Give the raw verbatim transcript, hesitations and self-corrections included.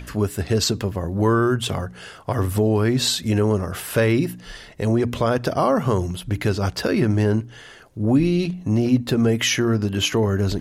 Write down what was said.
with the hyssop of our words, our our voice, you know, and our faith, and we apply it to our homes. Because I tell you, men, we need to make sure the destroyer doesn't